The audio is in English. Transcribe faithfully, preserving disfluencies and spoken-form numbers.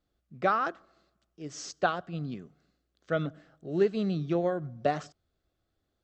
God is stopping you from living your best